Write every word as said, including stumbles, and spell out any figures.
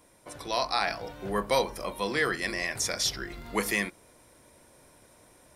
Claw Isle were both of Valyrian ancestry. Within